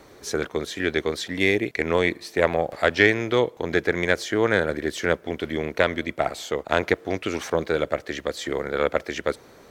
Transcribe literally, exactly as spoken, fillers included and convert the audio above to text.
del Consiglio dei Consiglieri che noi stiamo agendo con determinazione nella direzione appunto di un cambio di passo, anche appunto sul fronte della partecipazione, della partecipazione.